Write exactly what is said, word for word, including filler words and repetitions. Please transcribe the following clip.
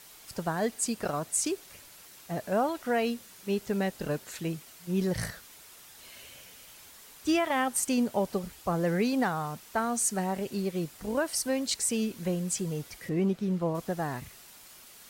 auf der Welt sein gerade sei, ein Earl Grey mit einem Tröpfchen Milch. Tierärztin oder Ballerina, das wären ihre Berufswünsche gewesen, wenn sie nicht Königin geworden wäre.